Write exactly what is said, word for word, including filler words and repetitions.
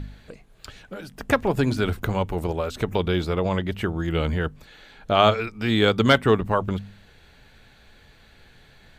A couple of things that have come up over the last couple of days that I want to get your read on here. Uh, the uh, the Metro Department